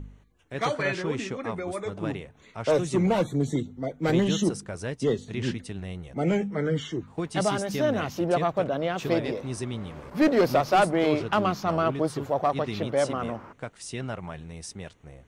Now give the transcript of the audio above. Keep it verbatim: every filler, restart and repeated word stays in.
Это хорошо еще август на дворе. А что зимой? Придется сказать решительное нет. Хоть и системная архитектор, человек незаменимый. Пусть тоже дымит на улицу и дымит себе, как все нормальные смертные.